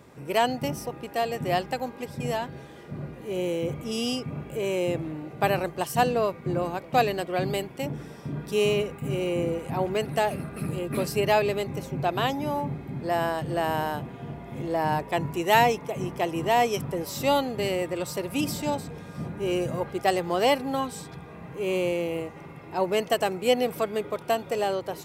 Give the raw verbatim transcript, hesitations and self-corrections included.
Grandes hospitales de alta complejidad eh, y eh, para reemplazar los, los actuales, naturalmente, que eh, aumenta eh, considerablemente su tamaño, la, la, la cantidad y, y calidad y extensión de, de los servicios, eh, hospitales modernos, eh, aumenta también en forma importante la dotación